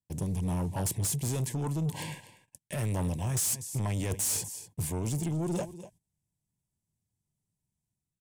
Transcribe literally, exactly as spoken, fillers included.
Dan daarna Waals minister-president geworden. En dan daarna is Magnet voorzitter geworden.